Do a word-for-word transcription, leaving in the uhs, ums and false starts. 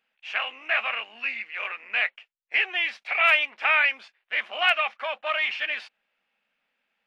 shall never leave your neck. In these trying times, the Vladof Corporation is